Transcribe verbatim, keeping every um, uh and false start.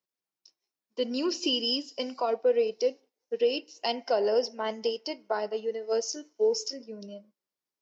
The new series incorporated rates and colors mandated by the Universal Postal Union.